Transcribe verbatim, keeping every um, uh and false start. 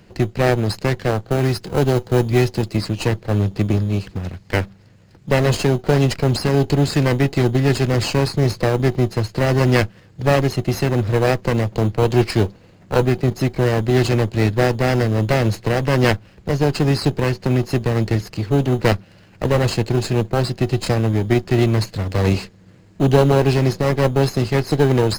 ti pravno stekao korist od oko dvjesto tisuća konvertibilnih maraka. Danas će u konjičkom selu Trusina biti obilježena šesnaesta obljetnica stradanja dvadeset sedam Hrvata na tom području. Obljetnici koja je obilježena prije dva dana na dan stradanja nazočili su predstavnici braniteljskih udruga, a danas će Trusinu posjetiti članovi obitelji nastradalih. U Domu oružanih snaga Bosne i Hercegovine u